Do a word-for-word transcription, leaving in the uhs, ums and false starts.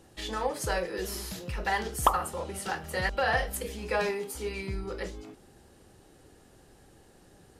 So it was Cabence, that's what we slept in. But if you go to a